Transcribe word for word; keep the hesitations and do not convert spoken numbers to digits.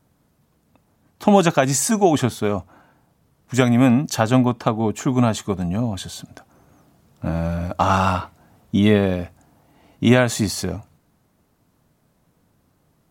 털모자까지 쓰고 오셨어요. 부장님은 자전거 타고 출근하시거든요. 하셨습니다. 에, 아, 이해, 이해할 수 있어요.